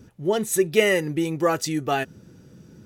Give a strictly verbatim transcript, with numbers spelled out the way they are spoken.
Once again being brought to you by